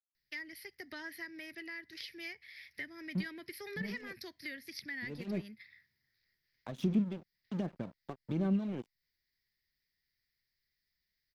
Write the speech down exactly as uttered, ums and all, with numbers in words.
İlerlesek de bazen meyveler düşmeye devam ediyor ama biz onları ne hemen topluyoruz, hiç merak ne etmeyin. Demek? Ayşegül bir dakika, beni anlamıyorsun.